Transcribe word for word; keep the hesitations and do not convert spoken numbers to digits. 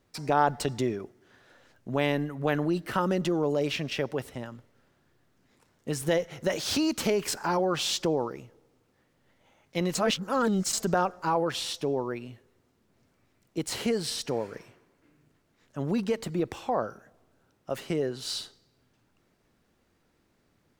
God to do when, when we come into a relationship with him is that, that he takes our story, and it's not just about our story, it's his story. And we get to be a part of his